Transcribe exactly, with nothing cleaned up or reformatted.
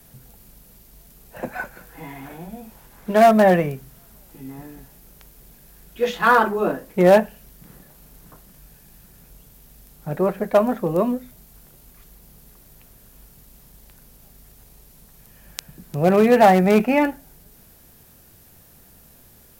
No, Mary. No. Just hard work. Yes. I'd work for Thomas Williams. When were you die making?